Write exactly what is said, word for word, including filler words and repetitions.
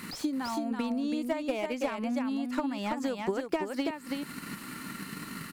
सिनाव बेनि जायगायारि जामुंनि थावनाया जोबोद गाज्रि